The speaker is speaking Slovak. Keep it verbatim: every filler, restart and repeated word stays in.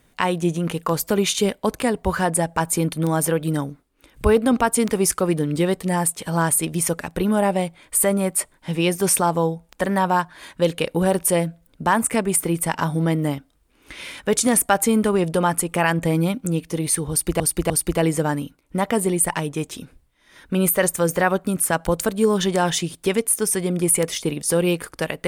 aj dedinke Kostolište, odkiaľ pochádza pacient nula s rodinou. Po jednom pacientovi s kovidom devätnásť hlási Vysoká pri Morave, Senec, Hviezdoslavov, Trnava, Veľké Uherce, Banská Bystrica a Humenné. Väčšina z pacientov je v domácej karanténe, niektorí sú hospita- hospita- hospitalizovaní. Nakazili sa aj deti. Ministerstvo zdravotníctva potvrdilo, že ďalších deväťstosedemdesiatštyri vzoriek, ktoré